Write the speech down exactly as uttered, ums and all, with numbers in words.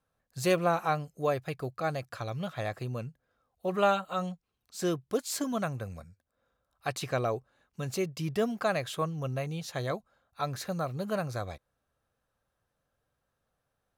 जेब्ला आं वाइ-फाइखौ कानेक्ट खालामनो हायाखैमोन, अब्ला आं जोबोद सोमोनांदोंमोन। आथिखालाव मोनसे दिदोम कानेक्सन मोन्नायनि सायाव आं सोनारनो गोनां जाबाय।